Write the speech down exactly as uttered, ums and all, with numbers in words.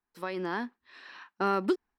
Война. А, был